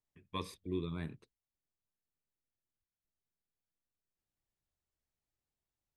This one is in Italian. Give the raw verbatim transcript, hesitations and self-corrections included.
Assolutamente.